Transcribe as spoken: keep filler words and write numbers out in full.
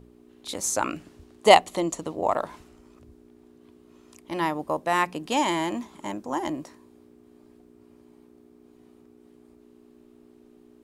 just some depth into the water. And I will go back again and blend.